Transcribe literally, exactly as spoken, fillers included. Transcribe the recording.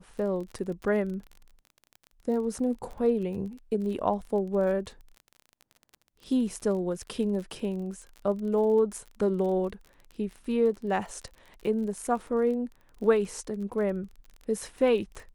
filled to the brim. There was no quailing in the awful word. He still was King of kings, of lords the Lord. He feared lest, in the suffering, waste and grim, his faith